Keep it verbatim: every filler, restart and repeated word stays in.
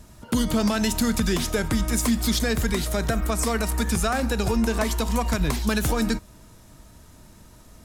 Reapermann, ich töte dich, der Beat ist viel zu schnell für dich. Verdammt, was soll das bitte sein? Deine Runde reicht doch locker nicht. Meine Freunde